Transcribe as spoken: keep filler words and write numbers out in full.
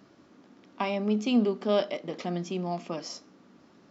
I am meeting Luca at the Clementi Mall first